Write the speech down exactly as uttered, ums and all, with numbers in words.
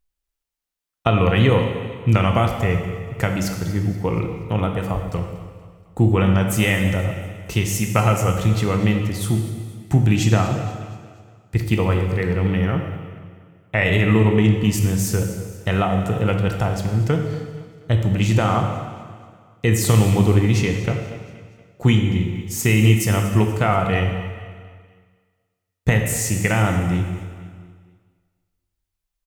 Allora, io da una parte capisco perché Google non l'abbia fatto. Google è un'azienda che si basa principalmente su pubblicità, per chi lo voglia credere o meno, e il loro main business è l'ad, è l'advertisement, è pubblicità, e sono un motore di ricerca. Quindi se iniziano a bloccare pezzi grandi